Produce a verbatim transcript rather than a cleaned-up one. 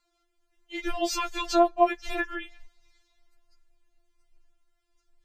You can also filter by category.